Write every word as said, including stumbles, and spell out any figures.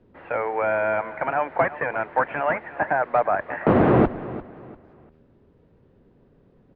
So uh, I'm coming home quite soon, unfortunately. Bye-bye.